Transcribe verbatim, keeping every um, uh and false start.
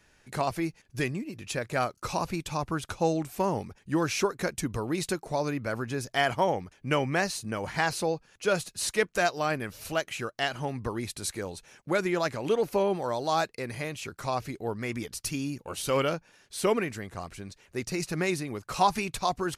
Coffee? Then you need to check out Coffee Topper's Cold Foam, your shortcut to barista-quality beverages at home. No mess, no hassle. Just skip that line and flex your at-home barista skills. Whether you like a little foam or a lot, enhance your coffee, or maybe it's tea or soda. So many drink options. They taste amazing with Coffee Topper's